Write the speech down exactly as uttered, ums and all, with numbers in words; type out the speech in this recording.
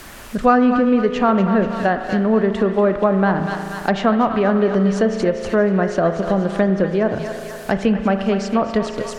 But while you give me the charming hope that, in order to avoid one man, I shall not be under the necessity of throwing myself upon the friends of the other, I think my case not desperate.